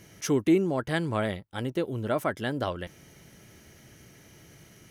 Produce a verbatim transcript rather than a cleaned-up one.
छोटीन मोठ्यान म्हळें आनी तें उंदरा फाटल्यान धांवलें.